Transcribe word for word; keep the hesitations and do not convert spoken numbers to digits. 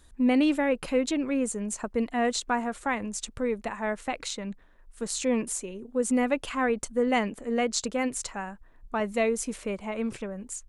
Many very cogent reasons have been urged by her friends to prove that her affection for Struensee was never carried to the length alleged against her by those who feared her influence.